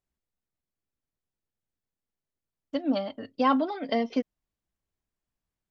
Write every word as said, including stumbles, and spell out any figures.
Değil mi? Ya, bunun, eee, fiz